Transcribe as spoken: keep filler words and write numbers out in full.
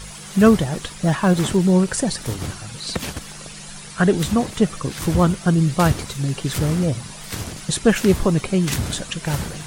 No doubt their houses were more accessible than ours, and it was not difficult for one uninvited to make his way in, especially upon occasion of such a gathering.